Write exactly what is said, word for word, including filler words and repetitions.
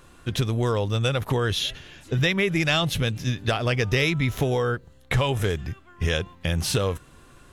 to the world. And then, of course, they made the announcement like a day before COVID hit. And so